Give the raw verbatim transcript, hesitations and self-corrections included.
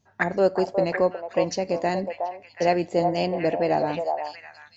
Ardo ekoizpeneko prentsaketan erabiltzen den berbera da.